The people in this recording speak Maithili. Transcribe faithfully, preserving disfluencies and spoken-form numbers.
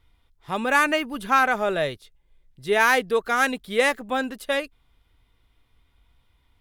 हमरा नहि बुझा रहल अछि जे आइ दोकान किएक बन्द छैक।